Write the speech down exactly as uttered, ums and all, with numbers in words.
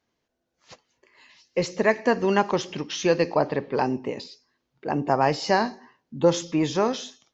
Es tracta d'una construcció de quatre plantes: planta baixa, dos pisos